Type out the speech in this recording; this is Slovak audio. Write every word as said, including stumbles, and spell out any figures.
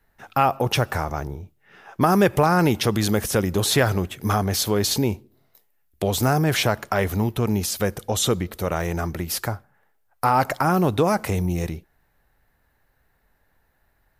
a očakávaní. Máme plány, čo by sme chceli dosiahnuť, máme svoje sny. Poznáme však aj vnútorný svet osoby, ktorá je nám blízka? A ak áno, do akej miery?